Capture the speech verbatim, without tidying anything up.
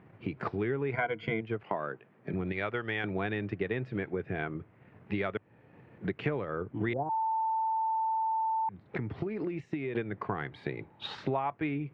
He clearly had a change of heart, and when the other man went in to get intimate with him, the other, the killer, reacted. Completely see it in the crime scene. Sloppy,